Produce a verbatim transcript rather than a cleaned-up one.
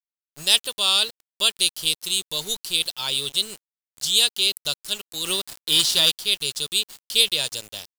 Netball बड्डे खेतरी बहु खेढ आयोजन जि'यां के दक्खन पूर्व एशियाई खेढें च बी खेढेआ जंदा ऐ।